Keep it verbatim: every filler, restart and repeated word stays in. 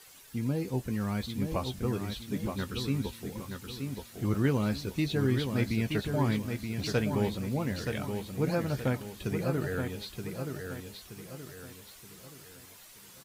You may open your eyes to new possibilities that you've never seen before. You would realize that these areas may be intertwined, and setting goals in one area would have an effect to the other areas, to the other areas, to the other areas.